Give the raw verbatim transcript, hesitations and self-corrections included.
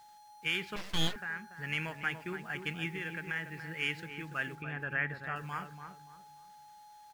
A S O cube, the name of my cube. I can easily recognize this is A S O cube by looking at the red star mark.